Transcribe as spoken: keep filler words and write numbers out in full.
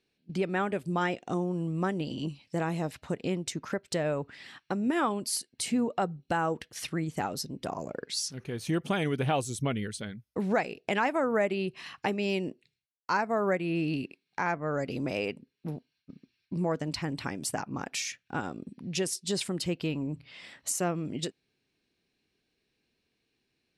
the amount of my own money that I have put into crypto amounts to about three thousand dollars. Okay, so you're playing with the house's money, you're saying? Right. And I've already, I mean, I've already, I've already made more than ten times that much, um, just, just from taking some... Just,